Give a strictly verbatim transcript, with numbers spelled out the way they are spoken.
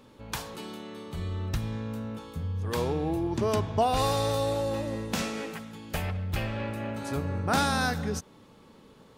Throw the ball to Marcus.